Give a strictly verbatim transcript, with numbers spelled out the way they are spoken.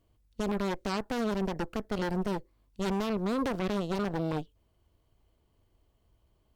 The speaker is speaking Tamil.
என்னுடைய தாத்தா இருந்த துக்கத்திலிருந்து என்னால் மீண்டு வர இயலவில்லை.